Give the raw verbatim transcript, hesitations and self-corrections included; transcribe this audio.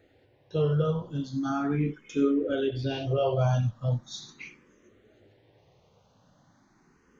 Turlough is married to Alexandra Van Hulst.